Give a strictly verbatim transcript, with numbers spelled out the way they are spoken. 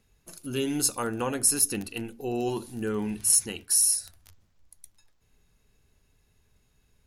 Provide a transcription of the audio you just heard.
Limbs are non-existent in all known snakes.